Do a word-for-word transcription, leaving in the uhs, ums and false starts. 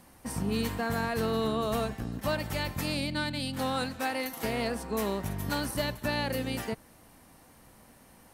Necesita valor, porque aquí no hay ningún parentesco, no se permite.